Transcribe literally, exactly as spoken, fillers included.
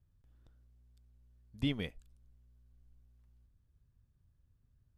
Dime.